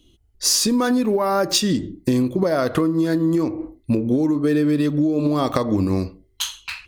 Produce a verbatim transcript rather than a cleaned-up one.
Simanyi lwaki enkuba yatonnya nnyo mu gw'olubereberye gw'omwaka guno.